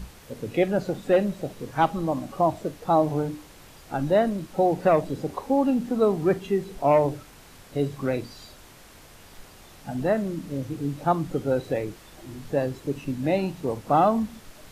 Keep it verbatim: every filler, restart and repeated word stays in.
the forgiveness of sins that would happen on the cross of Calvary. And then Paul tells us, according to the riches of his grace. And then he comes to verse eight, and he says, which he made to abound